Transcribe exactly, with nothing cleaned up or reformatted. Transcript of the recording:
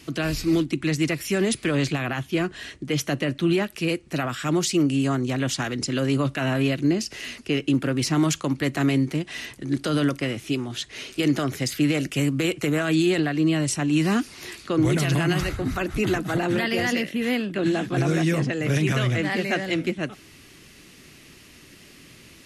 otras múltiples direcciones, pero es la gracia de esta tertulia que trabajamos sin guión, ya lo saben, se lo digo cada viernes, que improvisamos completamente todo lo que decimos. Y entonces, Fidel, que ve, te veo allí en la línea de salida con bueno, muchas no, ganas no. de compartir la palabra dale, que dale, has, Fidel. Con la palabra que has elegido. Venga, venga. Empieza, dale, dale. empieza.